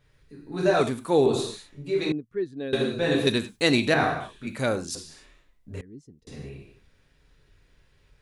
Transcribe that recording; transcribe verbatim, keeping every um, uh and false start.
Without, of course, giving the prisoner the benefit of any doubt, because there isn't any.